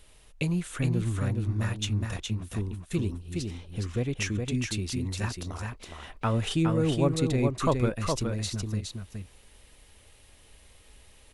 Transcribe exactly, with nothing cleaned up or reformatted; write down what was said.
Any friend of mine matching matching fulfilling his hereditary duties in that line. Our hero wanted a proper estimation of it.